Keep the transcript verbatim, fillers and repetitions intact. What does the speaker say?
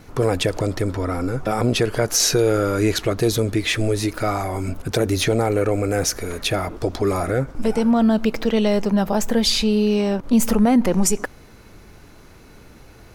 până la cea contemporană. Am încercat să exploatez un pic și muzica tradițională românească, cea populară. Vedem în picturile dumneavoastră și instrumente muzicale.